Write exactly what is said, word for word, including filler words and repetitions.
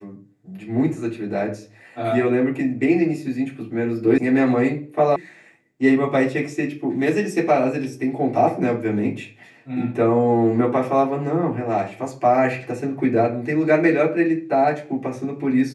de muitas atividades. Ah. E eu lembro que bem no iniciozinho, tipo, os primeiros dois, a minha mãe falava. E aí meu pai tinha que ser, tipo, mesmo eles separados, eles têm contato, né, obviamente. Hum. Então, meu pai falava, não, relaxa, faz parte, que tá sendo cuidado, não tem lugar melhor pra ele estar, tá, tipo, passando por isso